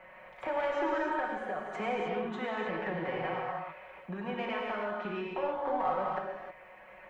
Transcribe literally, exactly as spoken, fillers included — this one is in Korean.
생활신고랑 서비스업 제 윤주열 대표인데요. 눈이 내려서 길이 꽁꽁 얼었다.